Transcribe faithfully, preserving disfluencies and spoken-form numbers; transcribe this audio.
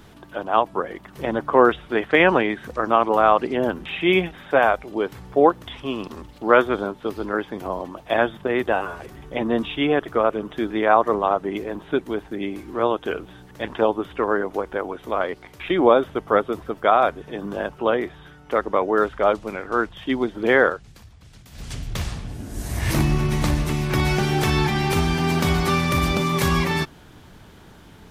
an outbreak. And of course, the families are not allowed in. She sat with fourteen residents of the nursing home as they died. And then she had to go out into the outer lobby and sit with the relatives and tell the story of what that was like. She was the presence of God in that place. Talk about where is God when it hurts. She was there.